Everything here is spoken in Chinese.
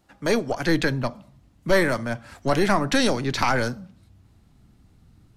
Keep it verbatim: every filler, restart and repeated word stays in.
没我这真整。为什么呀？我这上面真有一查人。